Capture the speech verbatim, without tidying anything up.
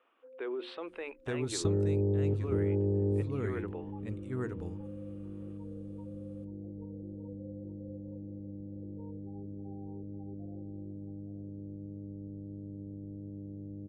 There was something there angular, was something angular, flurried, and flurried, irritable, and irritable.